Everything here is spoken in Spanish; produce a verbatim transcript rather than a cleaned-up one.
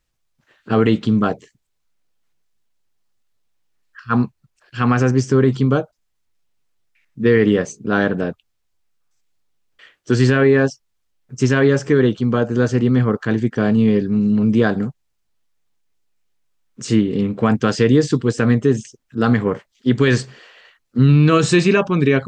A Breaking Bad. Jam- ¿Jamás has visto Breaking Bad? Deberías, la verdad. Tú sí sabías, sí sabías que Breaking Bad es la serie mejor calificada a nivel mundial, ¿no? Sí, en cuanto a series, supuestamente es la mejor. Y pues, no sé si la pondría